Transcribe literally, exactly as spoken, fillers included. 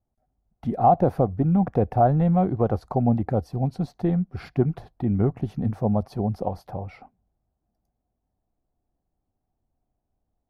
Die Art der Verbindung der Teilnehmer über das Kommunikationssystem bestimmt den möglichen Informationsaustausch.